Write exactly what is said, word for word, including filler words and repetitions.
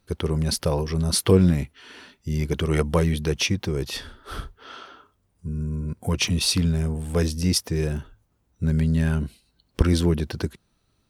которая у меня стала уже настольной и которую я боюсь дочитывать, очень сильное воздействие на меня производит эта книга.